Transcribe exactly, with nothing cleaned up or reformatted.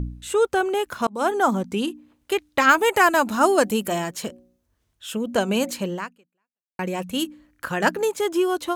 શું તમને ખબર નહોતી કે ટામેટાંના ભાવ વધી ગયા છે? શું તમે છેલ્લા કેટલાક અઠવાડિયાથી ખડક નીચે જીવો છો?